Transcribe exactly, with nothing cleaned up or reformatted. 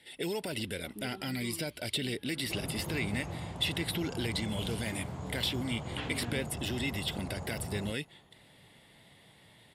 Europa Liberă a analizat acele legislații străine și textul legii moldovene. Ca și unii experți juridici contactați de noi,